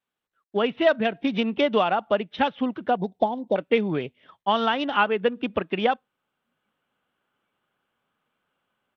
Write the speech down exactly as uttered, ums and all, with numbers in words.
वैसे अभ्यर्थी जिनके द्वारा परीक्षा शुल्क का भुगतान करते हुए ऑनलाइन आवेदन की प्रक्रिया